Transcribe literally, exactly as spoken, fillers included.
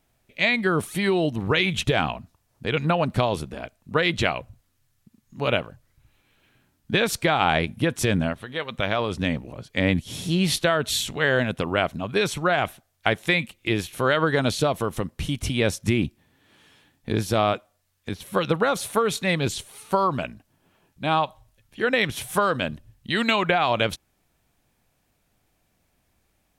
Anger-fueled rage down. They don't. No one calls it that. Rage out. Whatever. This guy gets in there. Forget what the hell his name was. And he starts swearing at the ref. Now, this ref, I think, is forever going to suffer from P T S D. His, uh, his fir- the ref's first name is Furman. Now, if your name's Furman, you no doubt have